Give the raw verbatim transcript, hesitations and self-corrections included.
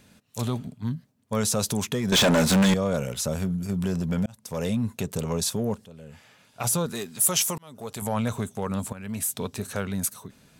Och då, mm. Var det så här stor steg du kände, så nu gör jag det? Så här, hur, hur blev det bemött? Var det enkelt eller var det svårt? Eller? Alltså, det, först får man gå till vanliga sjukvården och få en remiss då till Karolinska sjukvården.